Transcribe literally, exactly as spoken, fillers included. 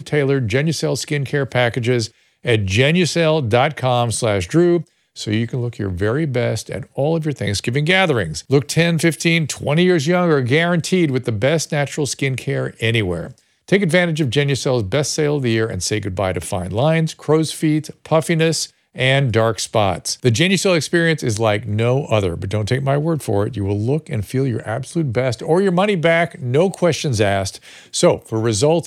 tailored Genucel skincare packages at Genucel.com slash Drew, so you can look your very best at all of your Thanksgiving gatherings. Look ten, fifteen, twenty years younger, guaranteed, with the best natural skincare anywhere. Take advantage of Genucel's best sale of the year and say goodbye to fine lines, crow's feet, puffiness, and dark spots. The Genucel experience is like no other, but don't take my word for it. You will look and feel your absolute best or your money back, no questions asked. So for results